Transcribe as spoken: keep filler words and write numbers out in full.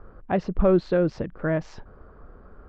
"I suppose so," said Chris.